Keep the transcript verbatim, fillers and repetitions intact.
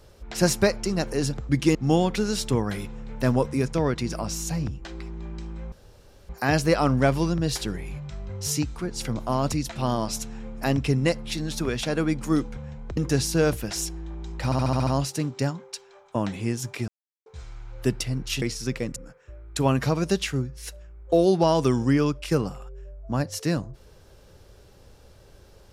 suspecting that there's begin more to the story than what the authorities are saying. As they unravel the mystery, secrets from Artie's past and connections to a shadowy group intersurface, casting doubt on his guilt. The tension races against him to uncover the truth, all while the real killer might still